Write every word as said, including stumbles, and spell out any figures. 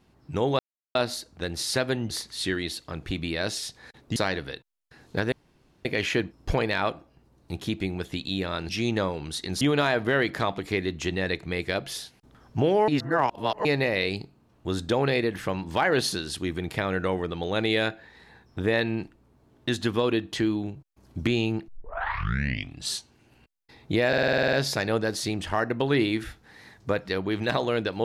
no less than seven series on P B S, the side of it. Now, I think I should point out, in keeping with the Eon genomes, you and I have very complicated genetic makeups. More of our D N A was donated from viruses we've encountered over the millennia than is devoted to being genes. Yes, I know that seems hard to believe, but uh, we've now learned that most